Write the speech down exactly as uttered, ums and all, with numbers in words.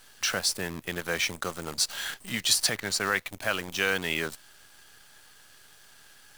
interest in innovation governance. You've just taken us a very compelling journey of